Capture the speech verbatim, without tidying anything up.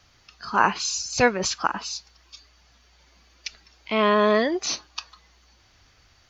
class, service class. And